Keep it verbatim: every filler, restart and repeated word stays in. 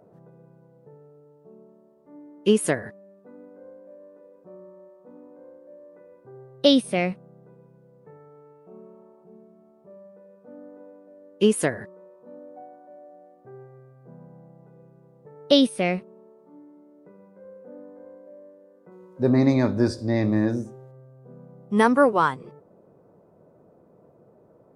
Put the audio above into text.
Acer. Acer. Acer. Acer. The meaning of this name is number one.